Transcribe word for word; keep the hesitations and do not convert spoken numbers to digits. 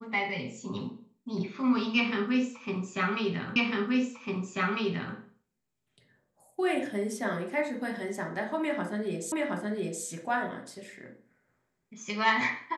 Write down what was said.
待在一起，你你父母应该很会很想你的，应该很会很想你的。会很想，一开始会很想，但后面好像也后面好像也习惯了，其实习惯。